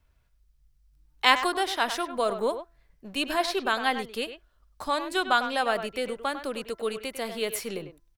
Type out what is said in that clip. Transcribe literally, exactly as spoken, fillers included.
একদা শাসকবর্গ দ্বিভাষী বাঙ্গালীকে খঞ্জ বাংলাবাদীতে রূপান্তরিত করিতে চাহিয়াছিলেন।